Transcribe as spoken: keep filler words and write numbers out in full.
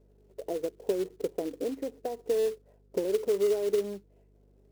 as a place to some introspective, political rewriting,